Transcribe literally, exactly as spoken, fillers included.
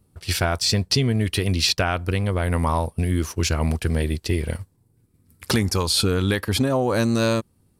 activaties in tien minuten in die staat brengen waar je normaal een uur voor zou moeten mediteren. Klinkt als uh, lekker snel en uh,